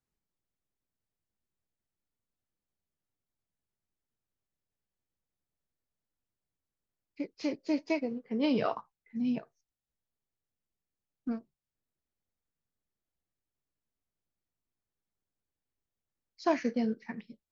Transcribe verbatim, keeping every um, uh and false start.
这这这这个你肯定有，肯定有。嗯，算是电子产品。